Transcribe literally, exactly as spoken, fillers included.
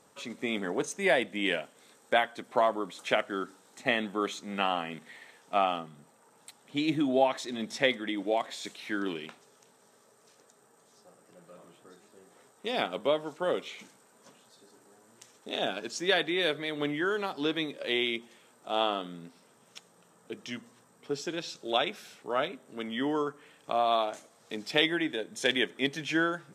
theme here. What's the idea? Back to Proverbs chapter ten, verse nine. Um, he who walks in integrity walks securely. Above reproach thing. Yeah, above reproach. Yeah, it's the idea of, man, when you're not living a um, a duplicitous life, right? When your uh, integrity, this idea of integer,